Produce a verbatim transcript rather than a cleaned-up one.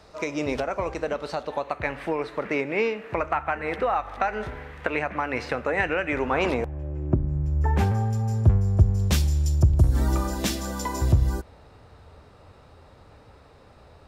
Kayak gini, karena kalau kita dapat satu kotak yang full seperti ini, peletakannya itu akan terlihat manis. Contohnya adalah di rumah ini.